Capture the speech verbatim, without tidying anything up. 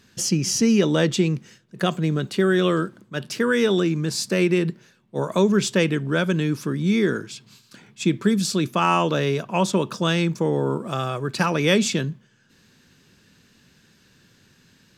S E C alleging the company material, materially misstated or overstated revenue for years. She had previously filed a also a claim for uh, retaliation